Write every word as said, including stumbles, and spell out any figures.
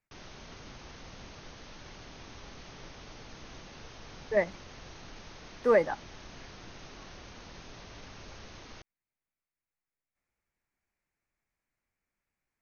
对，对的。